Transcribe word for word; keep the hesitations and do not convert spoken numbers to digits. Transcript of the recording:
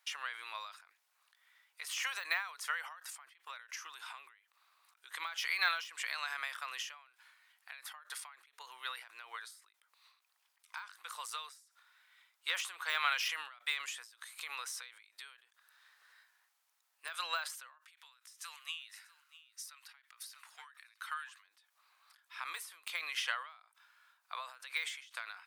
It's true that now it's very hard to find people that are truly hungry. And it's hard to find people who really have nowhere to sleep. Nevertheless, there are people that still need some type of support and encouragement.